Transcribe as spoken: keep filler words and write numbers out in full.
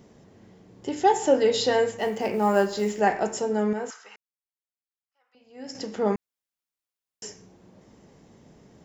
Different solutions and technologies like autonomous vehicles can be used to promote